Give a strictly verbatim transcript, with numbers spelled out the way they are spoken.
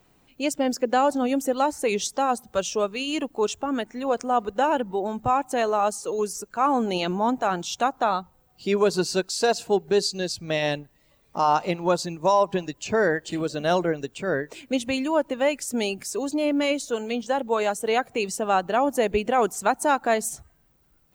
Iespējams, ka daudz no jums ir lasījuši stāstu par šo vīru, kurš pamet ļoti labu darbu un pārcēlās uz kalniem Montānas štatā. He was a successful businessman uh, and was involved in the church. He was an elder in the church. Viņš bija ļoti veiksmīgs uzņēmējs un viņš darbojās arī aktīvi savā draudzē, bija draudzes vecākais.